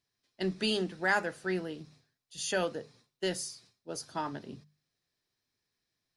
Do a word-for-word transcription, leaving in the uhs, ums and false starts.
and beamed rather freely, to show that this was comedy.